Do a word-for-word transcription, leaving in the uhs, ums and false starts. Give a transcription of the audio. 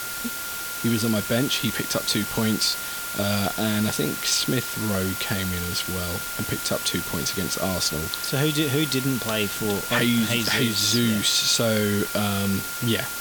He was on my bench. He picked up two points. Uh, and I think Smith Rowe came in as well and picked up two points against Arsenal. So who did, who didn't play for uh, Jesus? Jesus. Yeah. So um, yeah,